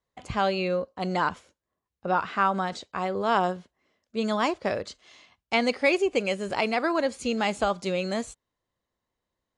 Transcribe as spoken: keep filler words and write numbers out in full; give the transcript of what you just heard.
tell you enough about how much I love being a life coach. And the crazy thing is, is I never would have seen myself doing this